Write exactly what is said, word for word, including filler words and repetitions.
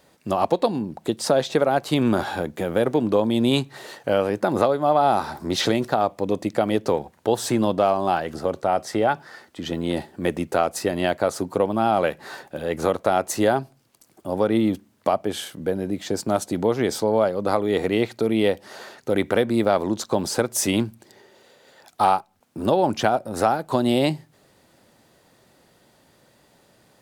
No a potom, keď sa ešte vrátim k Verbum Domini, je tam zaujímavá myšlienka, podotýkam, je to posynodálna exhortácia, čiže nie meditácia nejaká súkromná, ale exhortácia. Hovorí pápež Benedikt šestnásty, Božie slovo aj odhaluje hriech, ktorý, je, ktorý prebýva v ľudskom srdci. A v Novom ča- zákone